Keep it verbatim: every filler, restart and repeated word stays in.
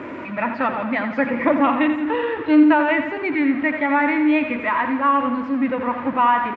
in braccio alla mia, non so che cosa avesse pensato, e sono i a chiamare i miei che arrivarono subito preoccupati.